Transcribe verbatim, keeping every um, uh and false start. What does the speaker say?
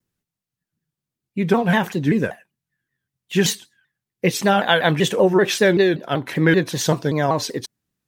You don't have to do that. Just, it's not, I, I'm just overextended. I'm committed to something else. It's